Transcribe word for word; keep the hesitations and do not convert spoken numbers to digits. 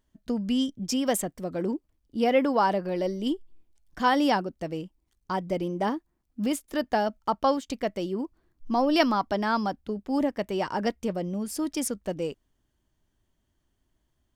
ಮತ್ತು ಬಿ ಜೀವಸತ್ವಗಳು ಎರಡು ವಾರಗಳಲ್ಲಿ ಖಾಲಿಯಾಗುತ್ತವೆ, ಆದ್ದರಿಂದ ವಿಸ್ತೃತ ಅಪೌಷ್ಟಿಕತೆಯು ಮೌಲ್ಯಮಾಪನ ಮತ್ತು ಪೂರಕತೆಯ ಅಗತ್ಯವನ್ನು ಸೂಚಿಸುತ್ತದೆ.